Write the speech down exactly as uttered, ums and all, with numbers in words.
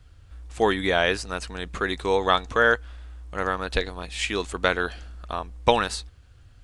for you guys, and that's going to be pretty cool. Wrong prayer. Whatever, I'm going to take off my shield for better um, bonus.